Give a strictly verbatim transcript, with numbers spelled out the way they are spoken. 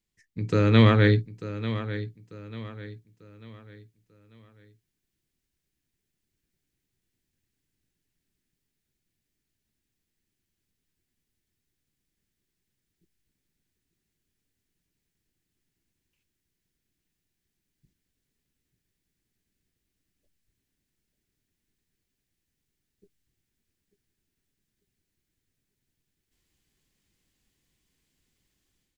انت ناوي على ايه؟ انت ناوي على ايه؟ انت ناوي على ايه؟ انت ناوي على ايه؟ انت ناوي على ايه؟